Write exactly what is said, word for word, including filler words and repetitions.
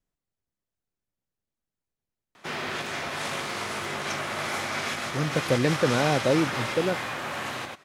وانت اتكلمت معاها طيب قلت لك؟